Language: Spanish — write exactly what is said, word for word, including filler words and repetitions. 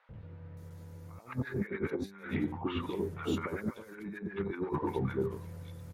Antes de que termine el discurso, pasaremos al líder de Gorgomero.